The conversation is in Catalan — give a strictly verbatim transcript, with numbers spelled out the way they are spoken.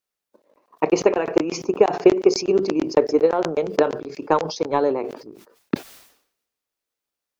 Aquesta característica ha fet que siguin utilitzats generalment per amplificar un senyal elèctric.